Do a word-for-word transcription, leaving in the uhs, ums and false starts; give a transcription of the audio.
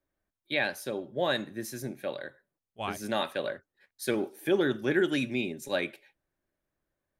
Yeah, so one, this isn't filler. Why? This is not filler. So filler literally means like